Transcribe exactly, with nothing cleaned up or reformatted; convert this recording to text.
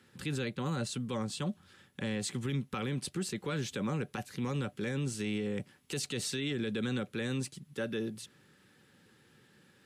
rentrer directement dans la subvention. Euh, est-ce que vous voulez me parler un petit peu, c'est quoi justement le patrimoine Uplands et euh, qu'est-ce que c'est le domaine Uplands qui date de...